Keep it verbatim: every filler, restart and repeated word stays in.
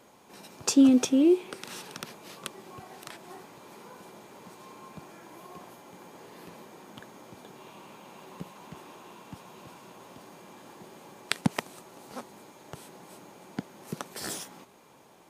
T N T.